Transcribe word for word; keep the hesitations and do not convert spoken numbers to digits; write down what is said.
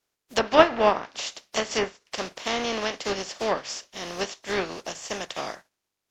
The boy watched as his companion went to his horse and withdrew a scimitar.